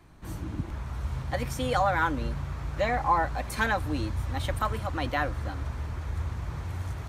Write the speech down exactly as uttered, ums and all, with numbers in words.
As you can see all around me, there are a ton of weeds, and I should probably help my dad with them.